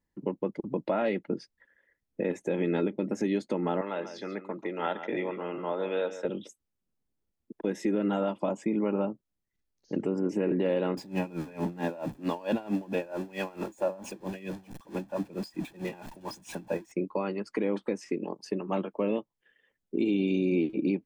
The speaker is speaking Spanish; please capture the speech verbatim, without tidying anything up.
por, por tu papá y pues este, a final de cuentas ellos tomaron la decisión de continuar, que digo, no, no debe de ser pues sido nada fácil, ¿verdad? Entonces él ya era un señor de una edad, no era de edad muy avanzada, según ellos me comentan, pero sí tenía como sesenta y cinco años, creo que si no, si no mal recuerdo. Y, y